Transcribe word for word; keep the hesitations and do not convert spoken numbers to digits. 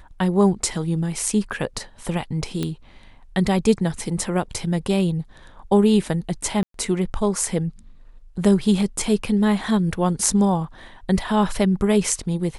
"I won't tell you my secret," threatened he, and I did not interrupt him again, or even attempt to repulse him, though he had taken my hand once more and half embraced me with